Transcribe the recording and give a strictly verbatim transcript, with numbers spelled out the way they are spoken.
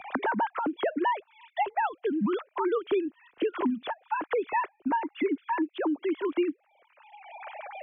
theo các bà con chậm lại, đánh đạo từng bước có lộ trình, chứ không chặt phá cây khác mà chuyển sang trồng cây sầu riêng.